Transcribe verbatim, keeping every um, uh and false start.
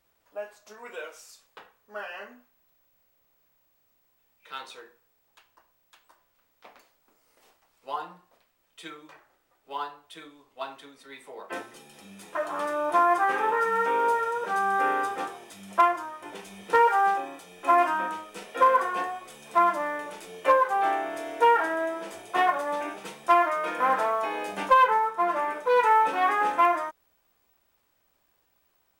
Let's do this, man. Concert. One, two, one, two, one, two, three, four.